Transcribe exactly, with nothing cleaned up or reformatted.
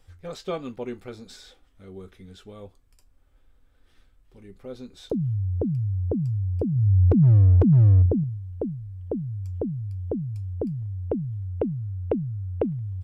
Yeah, let's start on body and presence uh, working as well. Body and presence.